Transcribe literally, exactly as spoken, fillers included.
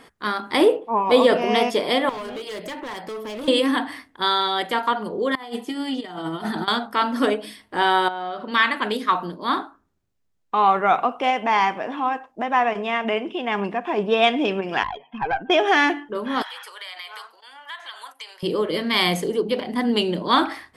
Ờ, ấy Ờ, bây giờ ok. cũng đã trễ rồi, bây giờ chắc là tôi phải đi ờ, cho con ngủ đây chứ giờ hả, con tôi ờ, hôm mai nó còn đi học nữa. Ờ rồi ok bà, vậy thôi. Bye bye bà nha. Đến khi nào mình có thời gian thì mình lại thảo luận tiếp ha. Đúng rồi, cái chủ đề này tôi cũng rất là muốn tìm hiểu để mà sử dụng cho bản thân mình nữa.